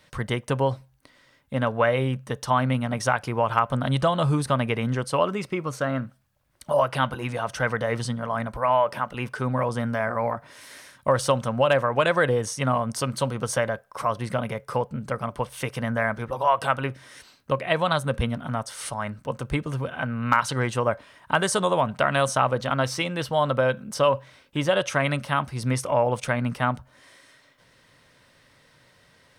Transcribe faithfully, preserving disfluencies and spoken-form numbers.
predictable in a way, the timing and exactly what happened, and you don't know who's going to get injured. So all of these people saying, oh, I can't believe you have Trevor Davis in your lineup, or oh, I can't believe Kumero's in there, or or something, whatever, whatever it is, you know, and some, some people say that Crosby's going to get cut and they're going to put Ficken in there, and people are like, oh, I can't believe. Look, everyone has an opinion, and that's fine, but the people who and massacre each other. And this is another one, Darnell Savage, and I've seen this one about, so he's at a training camp, he's missed all of training camp.